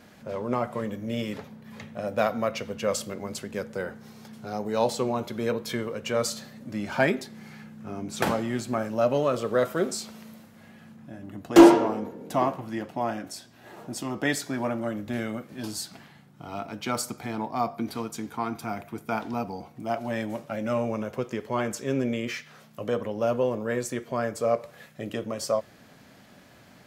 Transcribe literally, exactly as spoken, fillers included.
Uh, we're not going to need uh, that much of adjustment once we get there. Uh, we also want to be able to adjust the height. Um, so I use my level as a reference and can place it on top of the appliance. And so basically what I'm going to do is uh, adjust the panel up until it's in contact with that level. That way I know when I put the appliance in the niche, I'll be able to level and raise the appliance up and give myself